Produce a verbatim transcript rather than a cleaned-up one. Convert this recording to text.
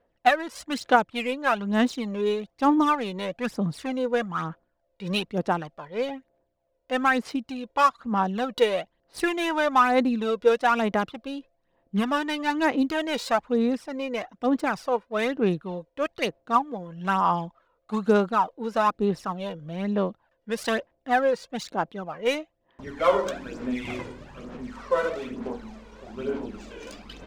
Eric Smith ကပြည်တွင်းကလုပ်ငန်းရှင်တွေ၊ကျောင်းသားတွေနဲ့တွေ့ဆုံဆွေးနွေးပွဲမှာဒီနေ့ပြောကြားလိုက်ပါတယ်။ M I C T Park မှာလုပ်တဲ့ဆွေးနွေးပွဲမှာအဲဒီလိုပြောကြားလိုက်တာဖြစ်ပြီးမြန်မာနိုင်ငံကအင်တာနက်ရှာဖွေရေးစနစ်နဲ့အသုံးချ software တွေကိုတိုးတက်ကောင်းမွန်လာအောင် Google ကဦးစားပေးဆောင်ရွက်မယ်လို့ Mister Eric Smith ကပြောပါတယ်။ Your government has made an incredibly important political decision